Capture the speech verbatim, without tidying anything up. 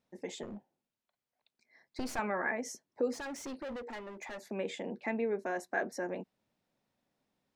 vision. To summarize, Poosang's secret-dependent transformation can be reversed by observing